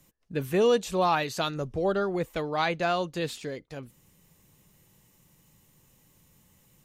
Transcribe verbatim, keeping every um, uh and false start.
The village lies on the border with the Rydal district of